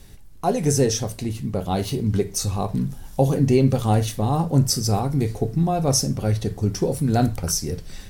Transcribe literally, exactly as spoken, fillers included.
alle gesellschaftlichen Bereiche im Blick zu haben, auch in dem Bereich war und zu sagen, wir gucken mal, was im Bereich der Kultur auf dem Land passiert.